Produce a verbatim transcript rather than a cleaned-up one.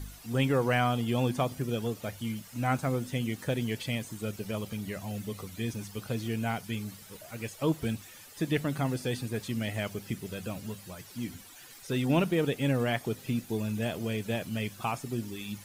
linger around and you only talk to people that look like you, nine times out of ten, you're cutting your chances of developing your own book of business because you're not being, I guess, open to different conversations that you may have with people that don't look like you. So you want to be able to interact with people in that way that may possibly lead